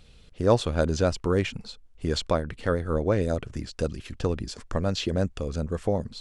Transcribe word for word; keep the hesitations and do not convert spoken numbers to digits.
He also had his aspirations. He aspired to carry her away out of these deadly futilities of pronunciamientos and reforms.